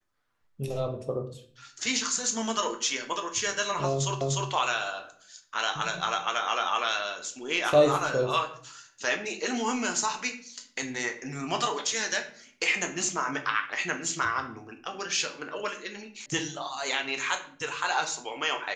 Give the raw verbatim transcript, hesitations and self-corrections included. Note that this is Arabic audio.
لا ما اتفرجتش. في شخصيه اسمها مادارا اوتشيها. مادارا اوتشيها ده اللي انا حاطط صورته اه. صورته على على على على على على, على اسمه ايه، على شايف على شايف. اه فاهمني. المهم يا صاحبي، ان ان المادارا اوتشيها ده احنا بنسمع م- احنا بنسمع عنه من اول الش... من اول الانمي دل... يعني لحد الحلقه سبعمية وحاجه.